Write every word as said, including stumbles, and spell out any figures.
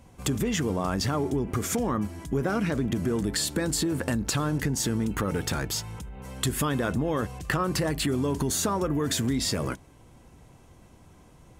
to visualize how it will perform without having to build expensive and time-consuming prototypes. To find out more, contact your local SOLIDWORKS reseller.